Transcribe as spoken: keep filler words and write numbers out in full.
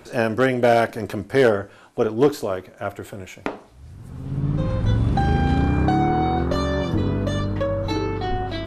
and bring back and compare what it looks like after finishing.